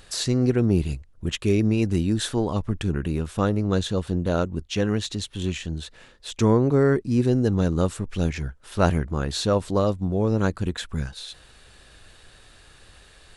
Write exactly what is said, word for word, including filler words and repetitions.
singular meeting, which gave me the useful opportunity of finding myself endowed with generous dispositions, stronger even than my love for pleasure, flattered my self-love more than I could express.